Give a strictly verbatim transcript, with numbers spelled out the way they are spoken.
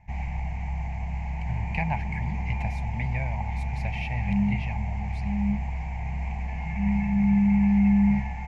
Le canard cuit est à son meilleur lorsque sa chair est légèrement rosée.